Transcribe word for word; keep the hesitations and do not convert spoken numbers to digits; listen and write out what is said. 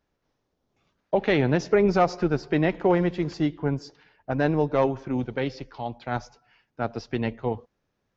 Okay, and this brings us to the SpinEcho imaging sequence, and then we'll go through the basic contrast that the SpinEcho